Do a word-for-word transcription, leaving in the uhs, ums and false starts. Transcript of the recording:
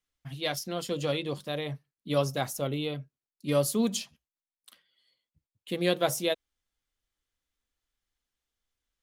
یسنا شجاعی دختر یازده ساله یاسوج که میاد وصیت